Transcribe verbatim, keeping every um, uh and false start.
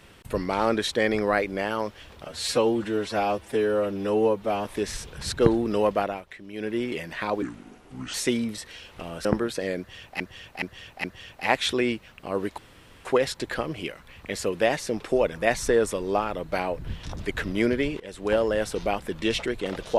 From my understanding right now, uh, soldiers out there know about this school, know about our community and how it receives uh, numbers and, and, and, and actually uh, request to come here. And so that's important. That says a lot about the community as well as about the district and the quality.